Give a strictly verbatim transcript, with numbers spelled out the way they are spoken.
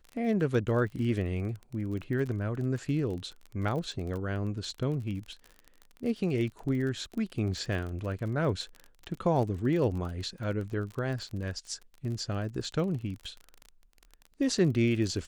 and of a dark evening we would hear them out in the fields, mousing around the stone heaps, making a queer squeaking sound like a mouse to call the real mice out of their grass nests inside the stone heaps. This indeed is a